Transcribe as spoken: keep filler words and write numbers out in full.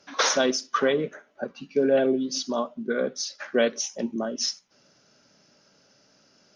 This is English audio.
size prey, particularly smart birds, rats, and mice.